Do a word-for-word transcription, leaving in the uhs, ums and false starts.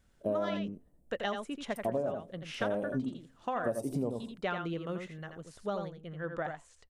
Um, but Elsie checked herself and shut her teeth hard to keep down the emotion that was swelling in her breast.